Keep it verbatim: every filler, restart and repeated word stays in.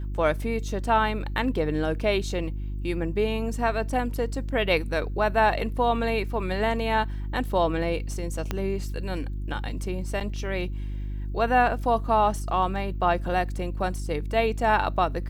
For a future time and given location, human beings have attempted to predict the weather informally for millennia and formally since at least the nineteenth century. Weather forecasts are made by collecting quantitative data about the